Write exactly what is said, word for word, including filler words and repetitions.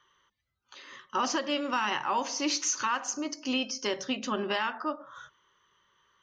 Außerdem war er Aufsichtsratsmitglied der Triton Werke